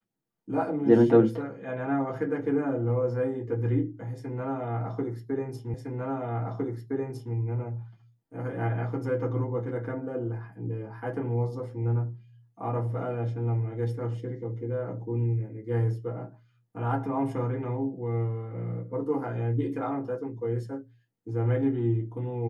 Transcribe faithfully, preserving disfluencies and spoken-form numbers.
لا زي ما انت مش قلت. بشتغل يعني، انا واخدها كده اللي هو زي تدريب، بحيث ان انا اخد اكسبيرينس، بحيث ان انا اخد اكسبيرينس من ان انا يعني اخد زي تجربة كده كاملة لح- لحياة الموظف، ان انا اعرف بقى عشان لما اجي اشتغل في شركة وكده اكون يعني جاهز بقى. انا قعدت معاهم شهرين اهو، وبرضه ه- يعني بيئة العمل بتاعتهم كويسة. زمايلي بيكونوا